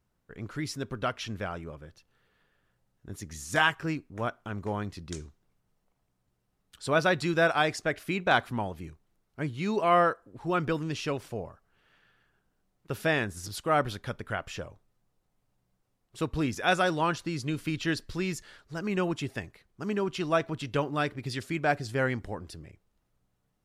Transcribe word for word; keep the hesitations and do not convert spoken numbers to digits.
or increasing the production value of it. And that's exactly what I'm going to do. So as I do that, I expect feedback from all of you. You are who I'm building the show for. The fans, the subscribers of Cut the Crap Show. So please, as I launch these new features, please let me know what you think. Let me know what you like, what you don't like, because your feedback is very important to me.